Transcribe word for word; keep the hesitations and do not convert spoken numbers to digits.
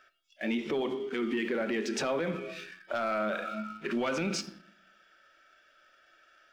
and he thought it would be a good idea to tell them. Uh, it wasn't.